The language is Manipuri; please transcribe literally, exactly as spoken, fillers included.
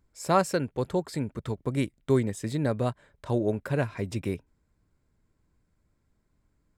ꯁꯥ ꯁꯟ ꯄꯣꯠꯊꯣꯛꯁꯤꯡ ꯄꯨꯊꯣꯛꯄꯒꯤ ꯇꯣꯏꯅ ꯁꯤꯖꯤꯟꯅꯕ ꯊꯧꯑꯣꯡ ꯈꯔ ꯍꯥꯏꯖꯒꯦ꯫